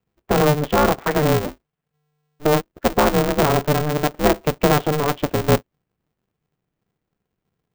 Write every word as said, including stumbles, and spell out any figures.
طبعا مش هعرف حاجة منه، كنت قاعد نزل على كلام، انا بتلكك كده عشان ما اقعدش في البيت.